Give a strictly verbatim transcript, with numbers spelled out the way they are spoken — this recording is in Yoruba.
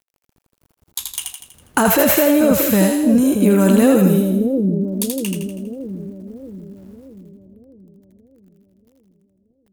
Afẹ́fẹ́ yóò fẹ́ ní ìrọ̀lẹ́ òní.